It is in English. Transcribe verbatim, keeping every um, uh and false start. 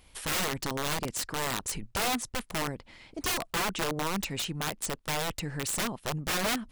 Fire delighted Scraps, who danced before it until Audra warned her she might set fire to herself and burn up.